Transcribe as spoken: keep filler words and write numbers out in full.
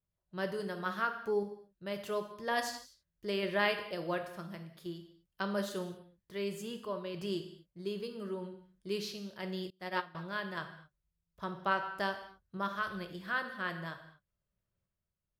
ꯃꯗꯨꯅ ꯃꯍꯥꯛꯄꯨ MetroPlus playwright award ꯐꯪꯍꯟꯈꯤ ꯑꯃꯁꯨꯡ ꯇ꯭ꯔꯦꯖꯤꯀꯣꯃꯦꯗꯤ ꯂꯤꯚꯤꯡ ꯔꯨꯝ ꯂꯤꯁꯤꯡ ꯑꯅꯤ ꯇꯔꯥꯃꯉꯥꯅ ꯐꯝꯄꯥꯛꯇ ꯃꯍꯥꯛꯅ ꯏꯍꯥꯟ ꯍꯥꯟꯅ